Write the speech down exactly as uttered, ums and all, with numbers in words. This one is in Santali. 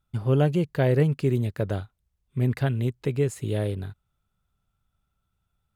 ᱦᱚᱞᱟᱜᱮ ᱠᱟᱭᱨᱟᱧ ᱠᱤᱨᱤᱧ ᱟᱠᱟᱫᱟ ᱢᱮᱱᱠᱷᱟᱱ ᱱᱤᱛ ᱛᱮᱜᱮ ᱥᱮᱭᱟ ᱮᱱᱟ ᱾